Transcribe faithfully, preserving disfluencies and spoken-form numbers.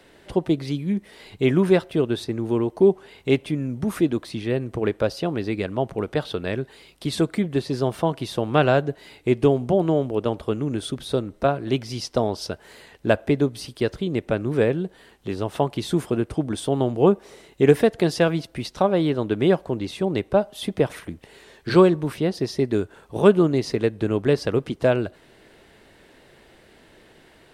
trop exigu et l'ouverture de ces nouveaux locaux est une bouffée d'oxygène pour les patients mais également pour le personnel qui s'occupe de ces enfants qui sont malades et dont bon nombre d'entre nous ne soupçonnent pas l'existence. La pédopsychiatrie n'est pas nouvelle, les enfants qui souffrent de troubles sont nombreux et le fait qu'un service puisse travailler dans de meilleures conditions n'est pas superflu. Joël Bouffiès essaie de redonner ses lettres de noblesse à l'hôpital